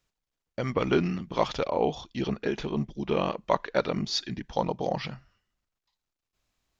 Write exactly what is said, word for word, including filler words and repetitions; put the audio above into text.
Amber Lynn brachte auch ihren älteren Bruder Buck Adams in die Pornobranche.